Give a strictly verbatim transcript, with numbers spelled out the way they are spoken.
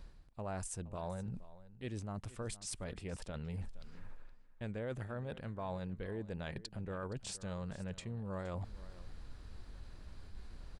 Alas, said Balin, it is not the first despite he hath done me. And there the hermit and Balin buried the knight under a rich stone and a tomb royal.